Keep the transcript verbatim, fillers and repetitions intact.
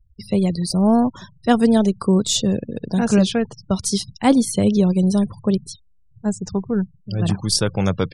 fait il y a deux ans, faire venir des coachs euh, d'un ah, club sportif à l'I S E G et organiser un cours collectif. Ah, c'est trop cool. Ouais, voilà. Du coup, ça qu'on n'a pas pu